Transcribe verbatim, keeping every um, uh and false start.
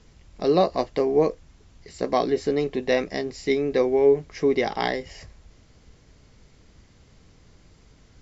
A lot of the work is about listening to them and seeing the world through their eyes.